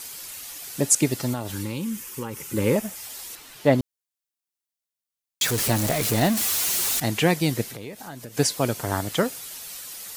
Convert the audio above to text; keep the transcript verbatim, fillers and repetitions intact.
Let's give it another name, like player. Then visual camera again, and drag in the player under this follow parameter.